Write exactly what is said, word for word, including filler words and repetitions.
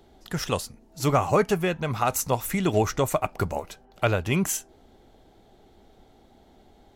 Geschlossen. Sogar heute werden im Harz noch viele Rohstoffe abgebaut. Allerdings